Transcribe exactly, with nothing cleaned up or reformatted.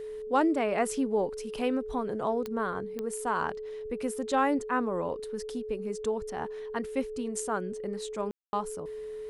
One day as he walked, he came upon an old man who was sad because the giant Amoralt was keeping his daughter and fifteen sons in a strong castle.